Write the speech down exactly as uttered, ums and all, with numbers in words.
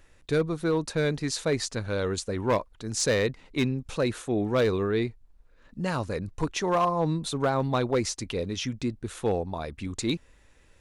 D'Urberville turned his face to her as they rocked and said, in playful raillery, "Now then, put your arms around my waist again as you did before, my beauty."